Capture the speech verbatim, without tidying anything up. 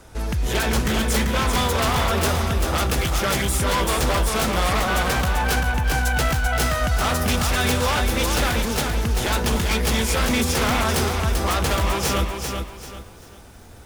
Я люблю тебя, малая, отвечаю снова пацана. Отвечаю, отвечаю, я других не замечаю, потому что